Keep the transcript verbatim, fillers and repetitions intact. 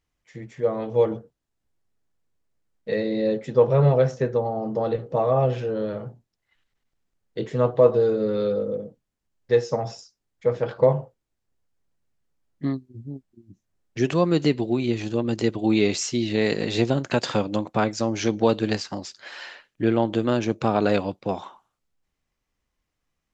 Tu, tu as un vol et tu dois vraiment rester dans, dans les parages euh, et tu n'as pas de d'essence. Tu vas faire quoi? Mhm. Je dois me débrouiller, je dois me débrouiller. Si j'ai j'ai vingt-quatre heures, donc par exemple, je bois de l'essence. Le lendemain, je pars à l'aéroport.